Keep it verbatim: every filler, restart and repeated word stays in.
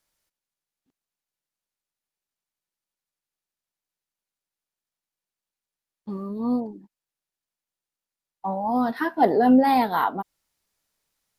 อืม อ๋อ ถ้าเกิดเริ่มแรกอะ มัน